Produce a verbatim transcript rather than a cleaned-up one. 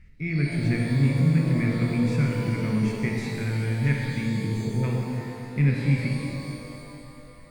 Eerlijk gezegd niet, omdat je met Lamine natuurlijk al een spits uh, hebt die wel in het V V